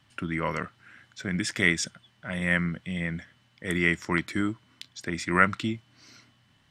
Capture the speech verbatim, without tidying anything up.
to the other. So in this case, I am in eighty-eight forty-two, Stacy Remke.